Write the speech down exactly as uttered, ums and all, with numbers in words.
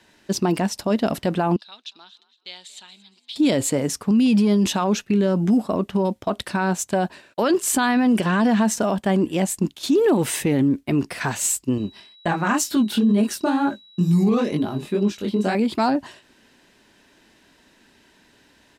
das mein Gast heute auf der blauen Couch macht, der Simon Pearce. Er ist Comedian, Schauspieler, Buchautor, Podcaster. Und Simon, gerade hast du auch deinen ersten Kinofilm im Kasten. Da warst du zunächst mal nur, in Anführungsstrichen sage ich mal,